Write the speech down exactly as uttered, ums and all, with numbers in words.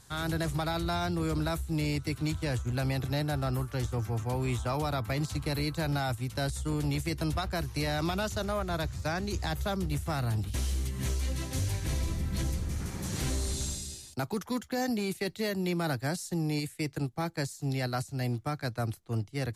Andrina Malala no eo amin'ny lafiny teknika Jules Miandrinaina no anolotra izao vaovao izao. Arabainy sika rehetra na vita soa ny fetin'ny bakary dia manasa anao anaraka izany hatramin'ny farany. Nakotrokotroka ny fiatrehan'ny Malagasy ny fetin'ny Paka sy ny alasinain'ny Paka tamin'ny fotoana ity.